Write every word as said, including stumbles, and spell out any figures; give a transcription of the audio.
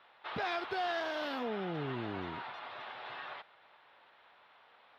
Perdeu!